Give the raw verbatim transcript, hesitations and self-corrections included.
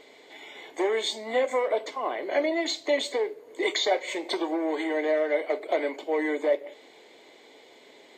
There is never a time. I mean, there's there's the exception to the rule here and there, and a, a, an employer that